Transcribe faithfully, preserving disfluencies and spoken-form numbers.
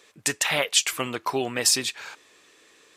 detached from the core message.